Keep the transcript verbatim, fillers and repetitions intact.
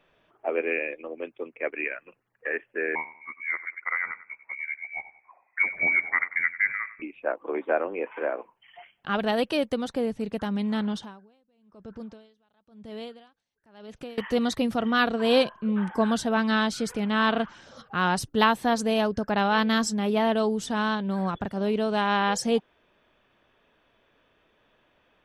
avere nel momento in che aprirà, no? Este y se aprovecharon y estrearon. A verdade é que temos que decir que tamén na nosa web en cope punto es barra Pontevedra cada vez que temos que informar de mm, como se van a xestionar as plazas de autocaravanas na Illa de Arousa, no aparcadoiro da S E C